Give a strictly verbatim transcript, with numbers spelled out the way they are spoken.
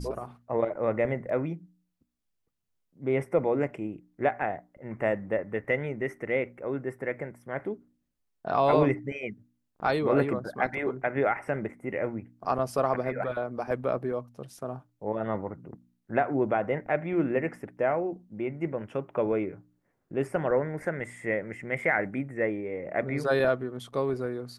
بص، بصراحة. هو هو جامد قوي. يا اسطى بقول لك ايه، لا انت ده, ده تاني ديستراك. اول ديستراك انت سمعته؟ اول اه، اتنين. ايوه بقول لك ايوه سمعت ابيو كله. ابيو احسن بكتير قوي. انا الصراحة ابيو بحب احسن. بحب ابي اكتر الصراحة. وانا برضو. لا وبعدين ابيو الليركس بتاعه بيدي بنشاط قوية. لسه مروان موسى مش مش ماشي على البيت زي مش ابيو. زي ابي، مش قوي زيه.